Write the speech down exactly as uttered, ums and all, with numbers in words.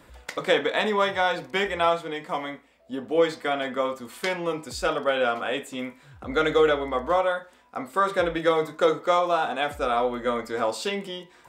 Okay, but anyway guys, big announcement incoming. Your boy's gonna go to Finland to celebrate that I'm eighteen. I'm gonna go there with my brother. I'm first gonna be going to Coca-Cola, and after that I will be going to Helsinki.